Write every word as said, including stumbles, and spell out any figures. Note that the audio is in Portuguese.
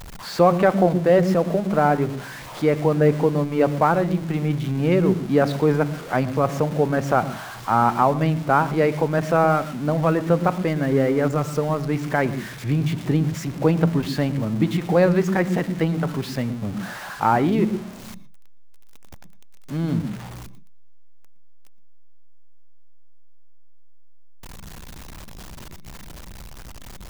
Só que acontece ao contrário, que é quando a economia para de imprimir dinheiro e as coisas, a inflação começa a aumentar e aí começa a não valer tanta a pena. E aí as ações às vezes caem vinte, trinta, cinquenta por cento, mano. Bitcoin às vezes cai setenta por cento, mano. Aí... Hum...